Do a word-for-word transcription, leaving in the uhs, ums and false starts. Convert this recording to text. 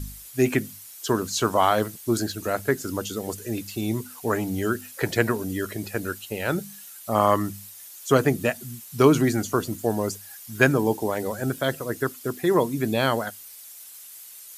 they could sort of survive losing some draft picks as much as almost any team or any near contender or near contender can. Um, so I think that those reasons first and foremost, then the local angle and the fact that like their their payroll even now